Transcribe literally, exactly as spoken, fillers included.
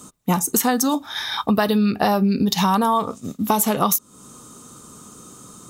ja, es ist halt so. Und bei dem ähm, mit Hanau war es halt auch